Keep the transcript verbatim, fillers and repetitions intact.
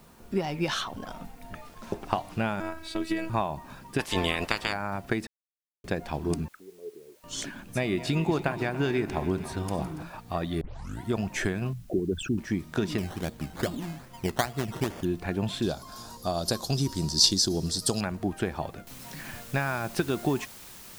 越来越好呢？好，那首先哈，这几年大家非常在讨论，那也经过大家热烈讨论之后啊，啊也用全国的数据各县市来比较，也发现确实台中市啊，呃在空气品质其实我们是中南部最好的。那这个过去